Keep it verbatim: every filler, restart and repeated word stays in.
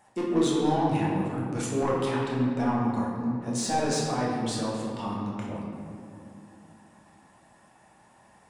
It was long, however, before Captain Baumgarten had satisfied himself upon the point.